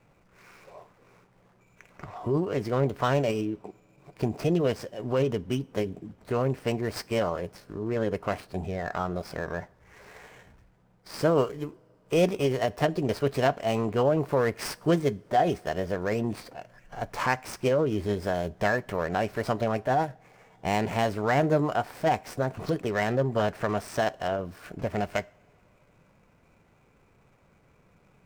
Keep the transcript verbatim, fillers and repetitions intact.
Who is going to find a continuous way to beat the join finger skill? It's really the question here on the server. So, it is attempting to switch it up and going for Exquisite Dice. That is a ranged attack skill, uses a dart or a knife or something like that, and has random effects. Not completely random, but from a set of different effects.